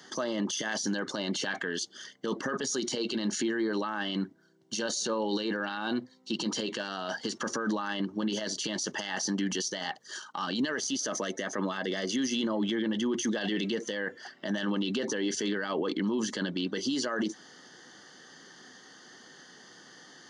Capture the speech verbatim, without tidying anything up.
playing chess and they're playing checkers. He'll purposely take an inferior line just so later on he can take uh, his preferred line when he has a chance to pass and do just that. Uh, you never see stuff like that from a lot of guys. Usually, you know, you're going to do what you got to do to get there, and then when you get there, you figure out what your move's going to be. But he's already